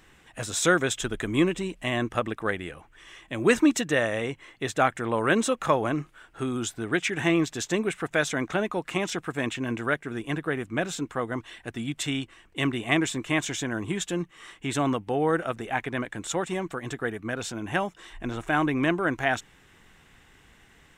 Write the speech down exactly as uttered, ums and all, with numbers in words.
as a service to the community and public radio. And with me today is Doctor Lorenzo Cohen, who's the Richard Haynes Distinguished Professor in Clinical Cancer Prevention and Director of the Integrative Medicine Program at the U T M D Anderson Cancer Center in Houston. He's on the board of the Academic Consortium for Integrative Medicine and Health and is a founding member and past